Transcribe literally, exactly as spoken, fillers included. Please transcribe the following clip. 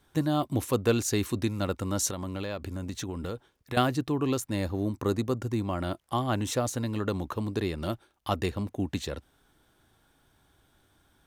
ലഫ്തന മുഫദ്ദൽ സെയ്ഫുദ്ദീൻ നടത്തുന്ന ശ്രമങ്ങളെ അഭിനന്ദിച്ചുകൊണ്ട് രാജ്യത്തോടുള്ള സ്നേഹവും പ്രതിബദ്ധതയുമാണ് ആ അനുശാസനങ്ങളുടെ മുഖമുദ്രയെന്ന് അദ്ദേഹം കൂട്ടിച്ചേർത്തു.